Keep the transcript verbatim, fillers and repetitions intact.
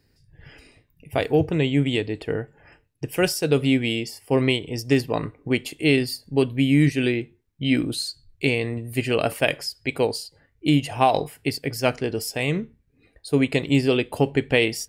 If I open a U V editor, the first set of U Vs for me is this one, which is what we usually use in visual effects because each half is exactly the same. So we can easily copy paste